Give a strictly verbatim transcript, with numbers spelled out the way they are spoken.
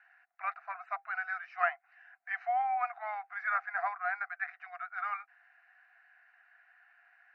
plateforme sappo ene lewru juin ɗi fof woni ko président fini hawruɗo henna ɓe deki junngo de rôle